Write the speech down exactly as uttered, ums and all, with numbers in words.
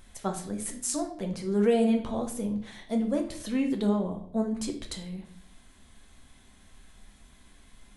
Vasily said something to Lorraine in passing and went through the door on tiptoe.